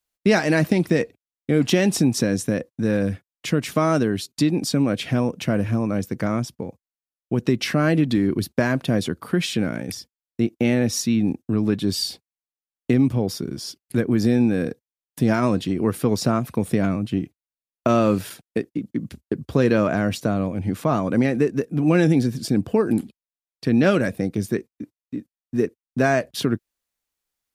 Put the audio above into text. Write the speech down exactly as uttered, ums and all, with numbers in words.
Yeah, and I think that, you know, Jensen says that the church fathers didn't so much hell, try to Hellenize the gospel. What they tried to do was baptize or Christianize the antecedent religious impulses that was in the theology or philosophical theology of Plato, Aristotle, and who followed. I mean, the, the, one of the things that's important to note, I think, is that that that sort of